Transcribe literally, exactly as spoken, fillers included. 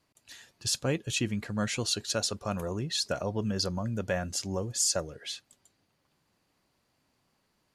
Despite achieving commercial success upon release, the album is among the band's lowest sellers.